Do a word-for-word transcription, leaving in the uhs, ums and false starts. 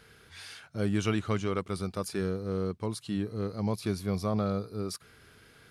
jeżeli chodzi o reprezentację Polski, emocje związane z